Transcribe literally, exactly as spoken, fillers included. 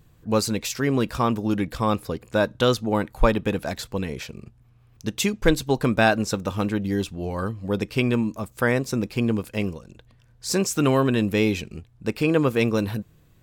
was an extremely convoluted conflict that does warrant quite a bit of explanation. The two principal combatants of the Hundred Years' War were the Kingdom of France and the Kingdom of England. Since the Norman invasion, the Kingdom of England had